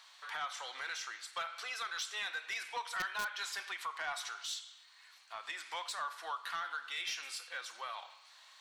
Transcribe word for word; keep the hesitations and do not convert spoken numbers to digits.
pastoral ministries. But please understand that these books are not just simply for pastors. Uh, these books are for congregations as well.